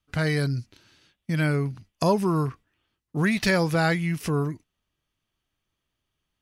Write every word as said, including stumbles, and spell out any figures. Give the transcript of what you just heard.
paying, you know, over retail value for